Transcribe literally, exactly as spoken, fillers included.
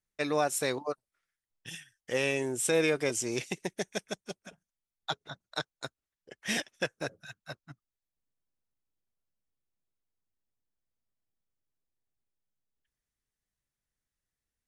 Te lo aseguro. En serio que sí.